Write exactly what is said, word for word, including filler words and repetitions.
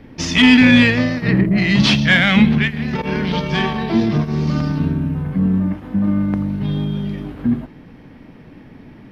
Сильнее, чем прежде.